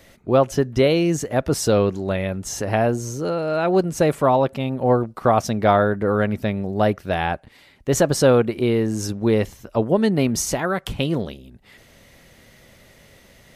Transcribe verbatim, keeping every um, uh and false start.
Well, today's episode, Lance, has, uh, I wouldn't say frolicking or crossing guard or anything like that. This episode is with a woman named Sarah Kaline.